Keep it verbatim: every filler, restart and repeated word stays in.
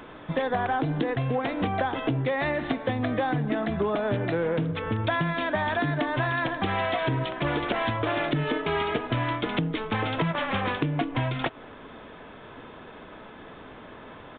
te darás de cuenta que si te engañan duele.